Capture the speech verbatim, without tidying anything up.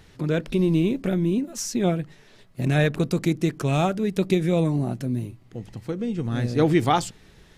Quando eu era pequenininho, pra mim, nossa senhora. E na época eu toquei teclado e toquei violão lá também. Pô, então foi bem demais. É. E ao vivaço?